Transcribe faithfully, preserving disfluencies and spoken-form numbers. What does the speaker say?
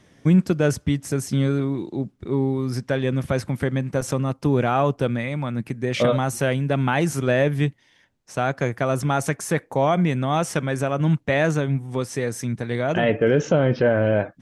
Muito das pizzas, assim, o- o- os italianos fazem com fermentação natural também, mano, que deixa a Ah, massa ainda mais leve, saca? Aquelas massas que você come, nossa, mas ela não pesa em você assim, tá ligado? é interessante, é.